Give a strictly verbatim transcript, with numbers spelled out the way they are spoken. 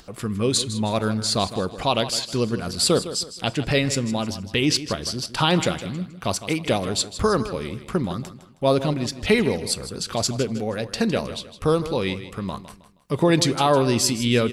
for most modern software products delivered as a service. After paying some modest base prices, time tracking costs eight dollars per employee per month, while the company's payroll service costs a bit more at ten dollars per employee per month. According to hourly C E O